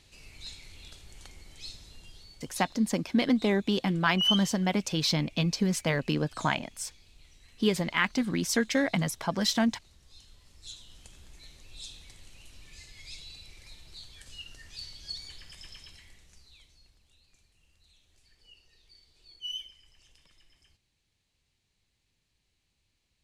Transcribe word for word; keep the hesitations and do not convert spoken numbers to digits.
acceptance and commitment therapy and mindfulness and meditation into his therapy with clients. He is an active researcher and has published on